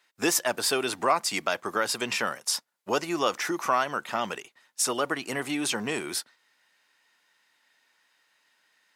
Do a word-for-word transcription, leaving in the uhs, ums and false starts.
This episode is brought to you by Progressive Insurance. Whether you love true crime or comedy, celebrity interviews or news,